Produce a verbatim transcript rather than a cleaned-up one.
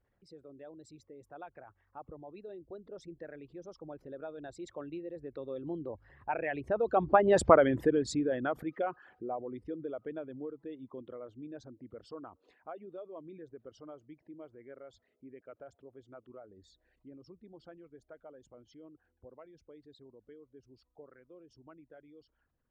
países donde aún existe esta lacra, ha promovido encuentros interreligiosos como el celebrado en Asís con líderes de todo el mundo, ha realizado campañas para vencer el SIDA en África, la abolición de la pena de muerte y contra las minas antipersona, ha ayudado a miles de personas víctimas de guerras y de catástrofes naturales, y en los últimos años destaca la expansión por varios países europeos de sus corredores humanitarios